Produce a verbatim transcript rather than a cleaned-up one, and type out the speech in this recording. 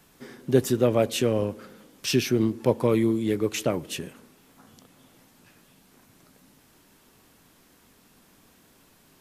decydować o przyszłym pokoju i jego kształcie.